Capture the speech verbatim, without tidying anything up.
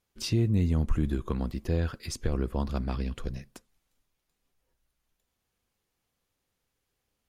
Thiers, n'ayant plus de commanditaire, espère le vendre à Marie-Antoinette.